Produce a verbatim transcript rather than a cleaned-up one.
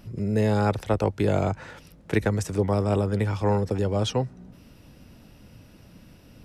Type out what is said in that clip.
νέα άρθρα τα οποία βρήκαμε στη εβδομάδα, αλλά δεν είχα χρόνο να τα διαβάσω.